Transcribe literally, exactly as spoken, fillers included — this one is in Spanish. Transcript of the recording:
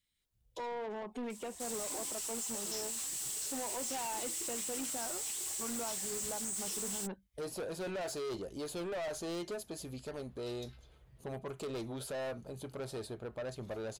o tiene que hacerlo otra persona, como, o sea, ¿es tercerizado o lo hace la misma persona? Eso, eso lo hace ella, y eso lo hace ella específicamente como porque le gusta en su proceso de preparación para las